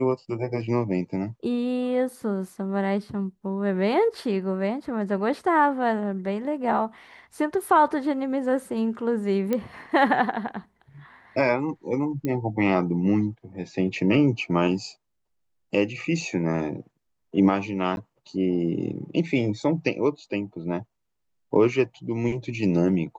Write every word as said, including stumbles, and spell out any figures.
o outro da década de noventa, né? Isso, Samurai Champloo é bem antigo, bem antigo, mas eu gostava, era bem legal. Sinto falta de animes assim, inclusive. É, eu não, eu não tenho acompanhado muito recentemente, mas é difícil, né? Imaginar que, enfim, são te- outros tempos, né? Hoje é tudo muito dinâmico.